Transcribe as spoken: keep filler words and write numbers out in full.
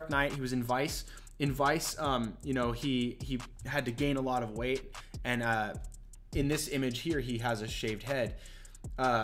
Knight. He was in Vice. In Vice, um, you know, he he had to gain a lot of weight, and uh, in this image here, he has a shaved head. Uh,